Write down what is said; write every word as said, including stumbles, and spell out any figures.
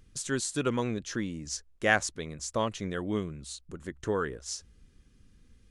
Sisters stood among the trees, gasping and staunching their wounds, but victorious.